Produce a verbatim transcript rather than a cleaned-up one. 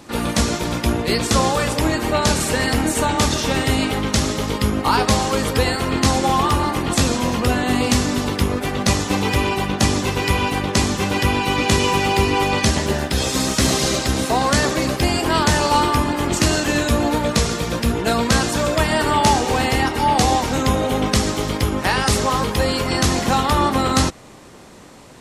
It's always with a sense of shame. I've always been the one to blame. For everything I long to do, no matter when or where or who, has one thing in common.